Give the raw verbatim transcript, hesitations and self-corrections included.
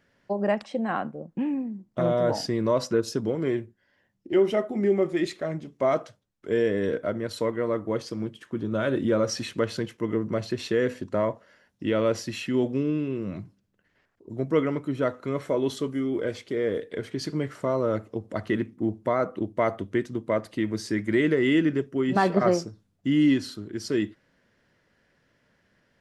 O gratinado. Hum, muito Ah, bom. sim, nossa, deve ser bom mesmo. Eu já comi uma vez carne de pato. É, a minha sogra, ela gosta muito de culinária e ela assiste bastante programa do MasterChef e tal. E ela assistiu algum, algum programa que o Jacan falou sobre o, acho que é, eu esqueci como é que fala, o, aquele, o pato, o pato, o peito do pato que você grelha ele e depois Magret. assa. Isso, isso aí.